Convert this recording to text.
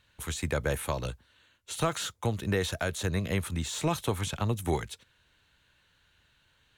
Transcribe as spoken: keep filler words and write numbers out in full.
slachtoffers die daarbij vallen. Straks komt in deze uitzending een van die slachtoffers aan het woord.